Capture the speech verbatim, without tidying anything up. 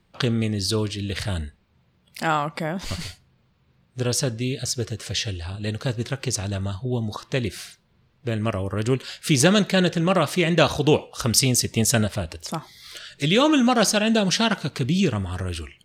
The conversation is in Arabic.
من الزوج اللي خان. اه اوكي. الدراسات دي اثبتت فشلها لانه كانت بتركز على ما هو مختلف بين المرأة والرجل في زمن كانت المرأة في عندها خضوع خمسين ستين سنة فاتت. صح. اليوم المرأة صار عندها مشاركة كبيرة مع الرجل.